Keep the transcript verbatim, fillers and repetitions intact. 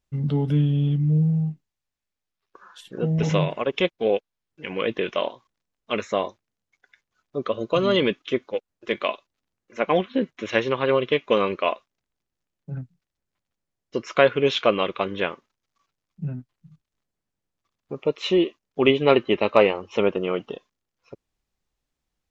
どれも、だってさ、そう、あれ結構、いやもう得てたわ。あれさ、なんか他のアニうん、メって結構、てか、坂本先生って最初の始まり結構なんか、うん、ちょっと使い古し感のある感じやん。うん、やっぱち、オリジナリティ高いやん、すべてにおいて。